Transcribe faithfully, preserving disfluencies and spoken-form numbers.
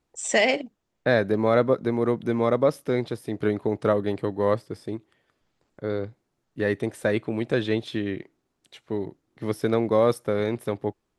Sério? É, demora, ba- demorou, demora bastante, assim, pra eu encontrar alguém que eu gosto, assim. É, e aí tem que sair com muita gente, tipo, que você não gosta antes, é um pouco.